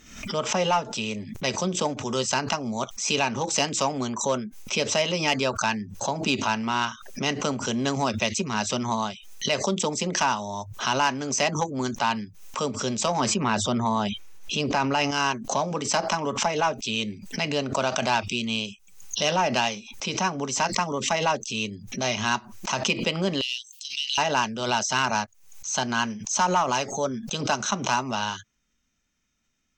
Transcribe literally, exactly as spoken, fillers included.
รถไฟลาวจีนได้ขนส่งผู้โดยสารทั้งหมด สี่ล้านหกแสนสองหมื่น คนเทียบใช้ระยะเดียวกันของปีผ่านมาแม้นเพิ่มขึ้นหนึ่งร้อยแปดสิบห้าส่วนร้อยและขนส่งสินค้าออกห้าล้านหนึ่งแสนหกหมื่น ตันเพิ่มขึ้นสองร้อยสิบห้าส่วนร้อยอิงตามรายงานของบริษัททางรถไฟลาวจีนในเดือนกรกฎาคมปีนี้และรายได้ที่ทางบริษัททางรถไฟลาวจีนได้รับถ้าคิดเป็นเงินแล้วหลายล้านดอลลาร์สหรัฐฉะนั้นชาวลาวหลายคนจึงตั้งคำถามว่า